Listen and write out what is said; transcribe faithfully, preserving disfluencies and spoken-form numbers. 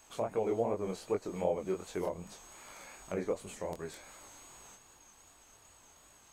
Looks like only one of them has split at the moment, the other two haven't. And he's got some strawberries.